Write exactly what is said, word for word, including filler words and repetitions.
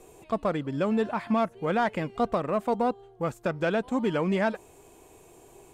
قطر باللون الأحمر، ولكن قطر رفضت واستبدلته بلونها